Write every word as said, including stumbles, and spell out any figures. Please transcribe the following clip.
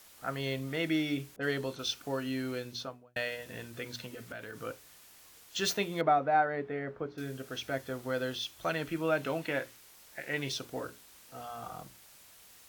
I mean, maybe they're able to support you in some way and, and things can get better. But just thinking about that right there puts it into perspective where there's plenty of people that don't get any support. Um,